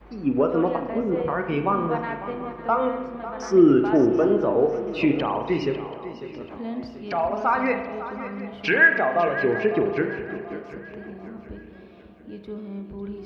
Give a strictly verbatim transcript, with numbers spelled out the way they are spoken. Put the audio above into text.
咦，我怎么把棍牌给忘了？当四处奔走去找这些，找了仨月，只找到了九十九只。